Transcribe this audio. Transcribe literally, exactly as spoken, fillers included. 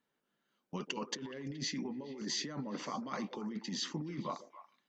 O toʻatele ai nisi ua mau le sia ma o le whaamaʻi Komitis Fuluiwa.